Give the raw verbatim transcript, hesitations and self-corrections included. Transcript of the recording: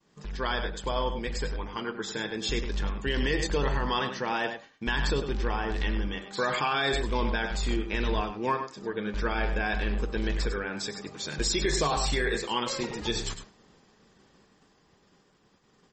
drive at twelve, mix at one hundred percent, and shape the tone. For your mids, go to harmonic drive, max out the drive and the mix. For our highs, we're going back to analog warmth. We're going to drive that and put the mix at around sixty percent. The secret sauce here is honestly to just